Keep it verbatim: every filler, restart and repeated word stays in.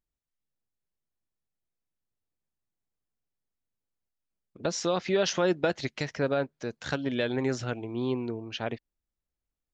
بس هو في بقى شويه بقى تريكات كده بقى، انت تخلي الاعلان يظهر لمين ومش عارف.